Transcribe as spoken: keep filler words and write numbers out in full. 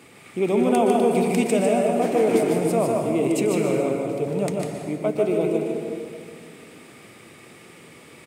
이거 너무나 온도 계속 있잖아요. 배터리가 죽으면서 이게 액체가 올라가요. 때문에 이 배터리가